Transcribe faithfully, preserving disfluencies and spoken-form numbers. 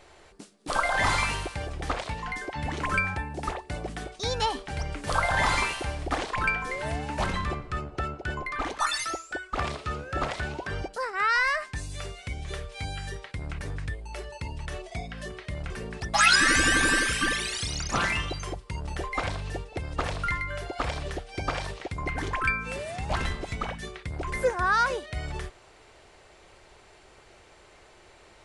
いいね。